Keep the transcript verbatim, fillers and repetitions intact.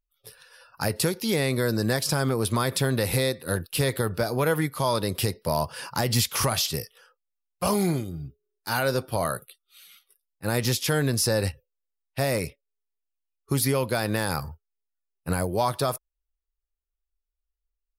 I took the anger, and the next time it was my turn to hit or kick or bet, whatever you call it in kickball, I just crushed it. Boom, out of the park. And I just turned and said, hey, who's the old guy now? And I walked off